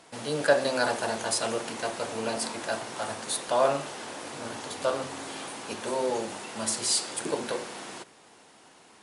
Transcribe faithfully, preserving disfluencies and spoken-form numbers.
Bandingkan dengan rata-rata salur kita per bulan sekitar empat ratus ton, lima ratus ton, itu masih cukup untuk